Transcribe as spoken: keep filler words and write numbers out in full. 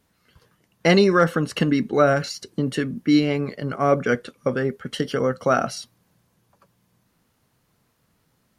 Any reference can be blast into being an object of a particular class.